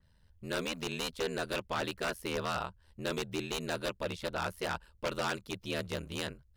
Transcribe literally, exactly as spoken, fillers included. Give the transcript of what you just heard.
नमीं दिल्ली च नगरपालिका सेवां नमीं दिल्ली नगर परिशद आसेआ प्रदान कीतियां जंदियां न।